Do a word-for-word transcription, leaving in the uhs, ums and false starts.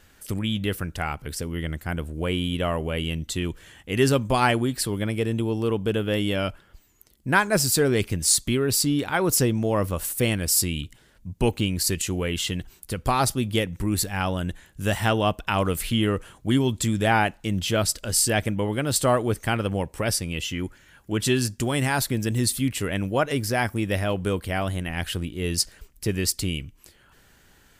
three different topics that we're going to kind of wade our way into. It is a bye week, so we're going to get into a little bit of a, uh, not necessarily a conspiracy, I would say more of a fantasy booking situation to possibly get Bruce Allen the hell up out of here. We will do that in just a second, but we're going to start with kind of the more pressing issue, which is Dwayne Haskins and his future and what exactly the hell Bill Callahan actually is to this team.